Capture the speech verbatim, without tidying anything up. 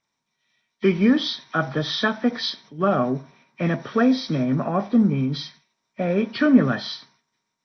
The use of the suffix "lo" in a place name often means a tumulus.